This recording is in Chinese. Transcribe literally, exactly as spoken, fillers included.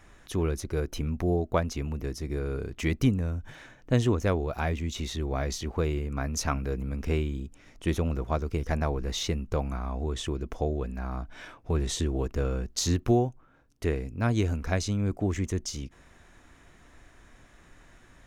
做了这个停播关节目的这个决定呢？但是我在我 I G 其实我还是会蛮长的，你们可以追踪我的话都可以看到我的限动啊，或者是我的 po 文啊，或者是我的直播。对，那也很开心，因为过去这几